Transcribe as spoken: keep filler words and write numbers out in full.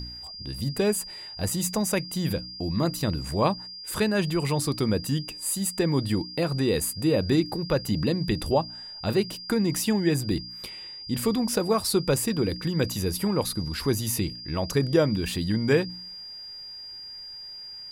de vitesse, assistance active au maintien de voix, freinage d'urgence automatique, système audio R D S D A B compatible M P trois avec connexion U S B. Il faut donc savoir se passer de la climatisation lorsque vous choisissez l'entrée de gamme de chez Hyundai.